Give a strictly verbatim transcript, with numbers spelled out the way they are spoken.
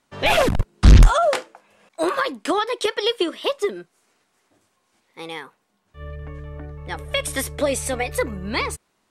Oh! Oh my god, I can't believe you hit him! I know. Now fix this place, Summer, it's a mess!